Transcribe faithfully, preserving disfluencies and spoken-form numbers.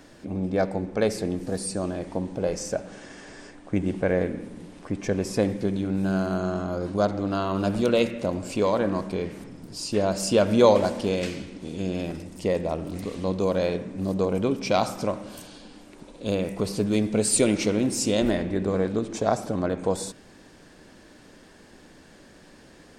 un'idea complessa, un'impressione complessa. Quindi per, qui c'è l'esempio di un guardo una, una violetta, un fiore, no, che sia, sia viola che, eh, che è dall'odore un odore dolciastro, e queste due impressioni ce l'ho insieme di odore dolciastro, ma le posso